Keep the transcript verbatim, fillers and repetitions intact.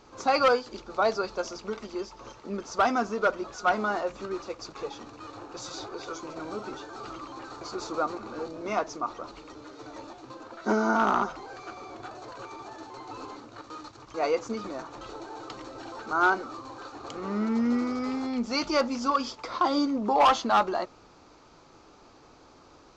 Ich zeige euch, ich beweise euch, dass es möglich ist, mit zweimal Silberblick zweimal äh, Fury Attack zu cashen. Das ist, ist das nicht nur möglich. Es ist sogar äh, mehr als machbar. Ah. Ja, jetzt nicht mehr. Mann. Mm, seht ihr, wieso ich keinen Bohrschnabel ein...